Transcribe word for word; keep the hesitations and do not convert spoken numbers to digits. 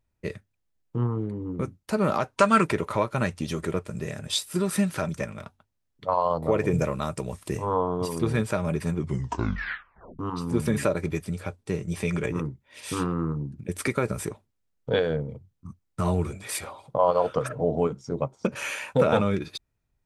で、うん。多分温まるけど乾かないっていう状況だったんで、あの湿度センサーみたいなのがああ、な壊れるほど。てんだろうなと思って、湿度センうん。サーまで全部分解し、う湿度センサーん。だけ別に買ってにせんえんぐらいで、うん。うん。で、付け替えたんですよ。ええ。治るんですよ。ああ、治ったんですね。おお、よかったですね。ただ、あの、